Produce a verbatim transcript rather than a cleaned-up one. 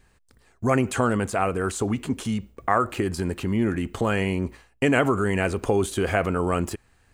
running tournaments out of there so we can keep our kids in the community playing in Evergreen as opposed to having to run to